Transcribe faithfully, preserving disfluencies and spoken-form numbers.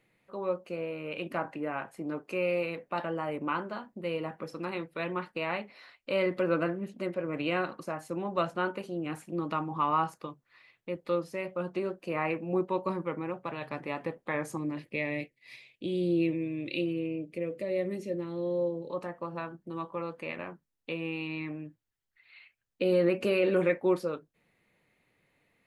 como que en cantidad, sino que para la demanda de las personas enfermas que hay, el personal de de enfermería, o sea, somos bastantes y ni así nos damos abasto. Entonces, por eso te digo que hay muy pocos enfermeros para la cantidad de personas que hay. Y, mm, y creo que había mencionado otra cosa, no me acuerdo qué era, em, eh, de que los recursos.